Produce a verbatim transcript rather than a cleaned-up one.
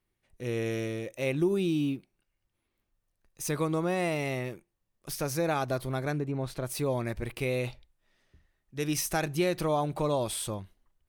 E, e lui, secondo me, stasera ha dato una grande dimostrazione, perché devi star dietro a un colosso.